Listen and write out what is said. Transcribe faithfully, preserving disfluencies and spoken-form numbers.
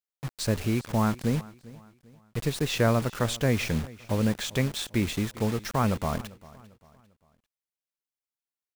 said he quietly. "It is the shell of a crustacean of an extinct species called a trilobite."